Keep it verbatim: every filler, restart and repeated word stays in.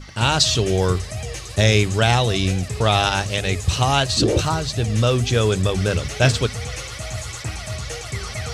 eyesore, a rallying cry, and a pod, some positive mojo and momentum. That's what